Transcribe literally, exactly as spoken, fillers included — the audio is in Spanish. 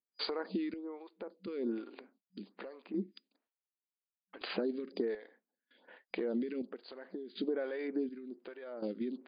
personaje yo creo que me gusta harto el, el Frankie, el Cyborg, que, que también es un personaje súper alegre, tiene una historia bien